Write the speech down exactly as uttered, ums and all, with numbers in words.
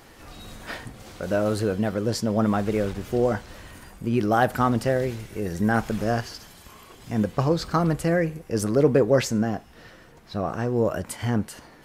For those who have never listened to one of my videos before, the live commentary is not the best, and the post commentary is a little bit worse than that. So I will attempt